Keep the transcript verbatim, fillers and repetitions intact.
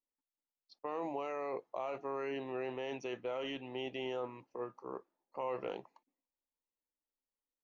Sperm whale ivory remains a valued medium for carving.